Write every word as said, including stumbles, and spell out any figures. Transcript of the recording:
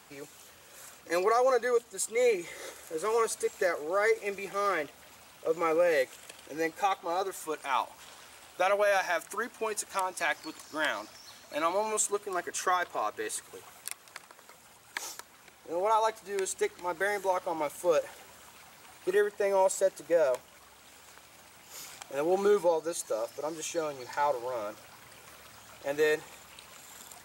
you. And what I want to do with this knee is I want to stick that right in behind of my leg and then cock my other foot out. That way I have three points of contact with the ground. And I'm almost looking like a tripod basically. And what I like to do is stick my bearing block on my foot, get everything all set to go. And then we'll move all this stuff, but I'm just showing you how to run. And then